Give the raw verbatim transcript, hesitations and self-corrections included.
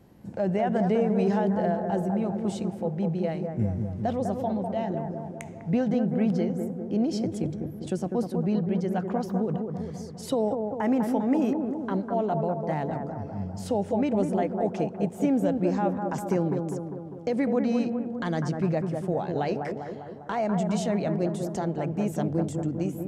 Uh, the other day we had uh, Azimio pushing for B B I. Mm-hmm. That was a form of dialogue. Building bridges initiative. It was supposed to build bridges across border. So, I mean, for me, I'm all about dialogue. So for me, it was like, okay, it seems that we have a stalemate. Everybody anajipiga kifua, like, I am judiciary, I'm going to stand like this, I'm going to do this.